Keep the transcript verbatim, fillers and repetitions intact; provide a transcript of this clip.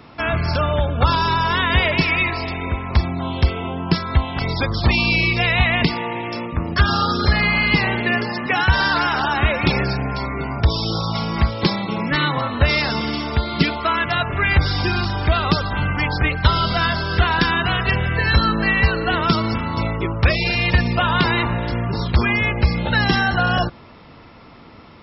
So wise, succeeded only in disguise. Now and then you find a bridge to cross, reach the other side, and you still be lost. You're faded by the sweet smell of